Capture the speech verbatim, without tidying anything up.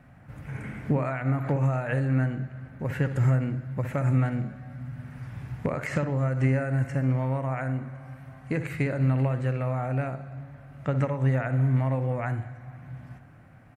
وأعمقها علما وفقها وفهما وأكثرها ديانة وورعا، يكفي أن الله جل وعلا قد رضي عنهم ورضوا عنه.